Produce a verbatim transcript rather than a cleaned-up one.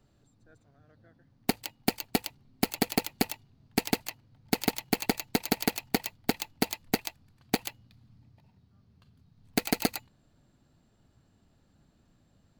Test on the autococker.